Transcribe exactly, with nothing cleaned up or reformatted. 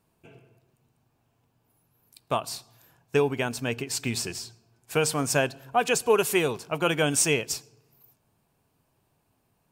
But they all began to make excuses. First one said, I've just bought a field. I've got to go and see it.